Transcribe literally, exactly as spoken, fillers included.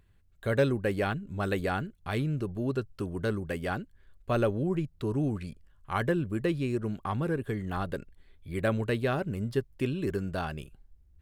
கடலுடையான் மலையான் ஐந்து பூதத்து உடலுடையான் பலஊழித் தொரூழி அடல் விடையேறும் அமரர்கள் நாதன் இடமுடையார் நெஞ்சத்தில் இருந்தானே.